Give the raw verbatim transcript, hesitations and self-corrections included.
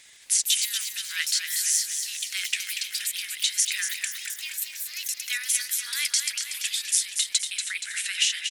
It's just politeness. They're treated with images currently. There is an implied importance to every profession.